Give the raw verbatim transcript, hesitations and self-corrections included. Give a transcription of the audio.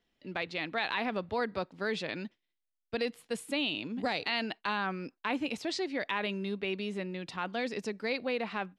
and by Jan Brett. I have a board book version, but it's the same. Right. And um, I think, especially if you're adding new babies and new toddlers, it's a great way to have